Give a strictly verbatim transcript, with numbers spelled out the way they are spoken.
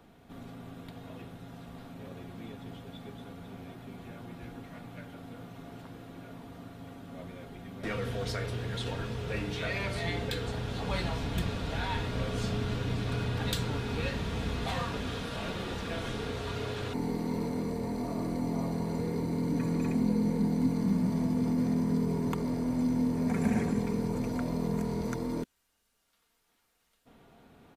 The other four sites in Biggest Water, they each have yeah, man. I'm waiting on you to die. I just want to get it.